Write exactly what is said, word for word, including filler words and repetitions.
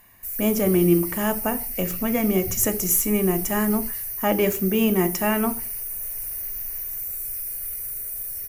Benjamin Mkapa elfu moja mia tisa tisini na tano hadi elfu mbili na tano,